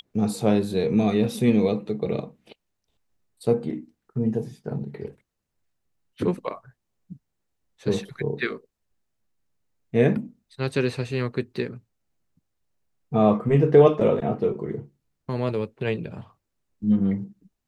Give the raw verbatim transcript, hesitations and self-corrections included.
まあ、サイズで、まあ、安いのがあったから、さっき組み立ててたんだけど。ソファー、写真送っそうそてよ。う。えスナチャで写真送ってよ。ああ、組み立て終わったらね、後で送るよ。あ、まだ終わってないんだ。うん。